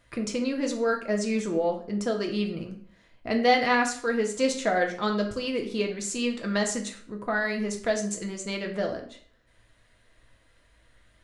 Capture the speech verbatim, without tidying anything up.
continue his work as usual until the evening, and then ask for his discharge on the plea that he had received a message requiring his presence in his native village.